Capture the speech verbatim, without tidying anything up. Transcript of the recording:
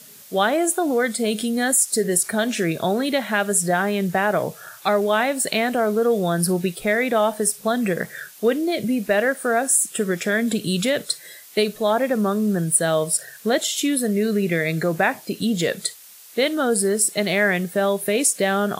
Why is the Lord taking us to this country only to have us die in battle? Our wives and our little ones will be carried off as plunder. Wouldn't it be better for us to return to Egypt?" They plotted among themselves, "Let's choose a new leader and go back to Egypt." Then Moses and Aaron fell face down